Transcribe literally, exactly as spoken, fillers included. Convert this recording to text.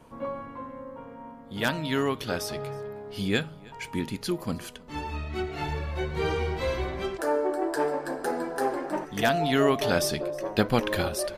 Young Euro Classic. Hier spielt die Zukunft. Young Euro Classic, der Podcast.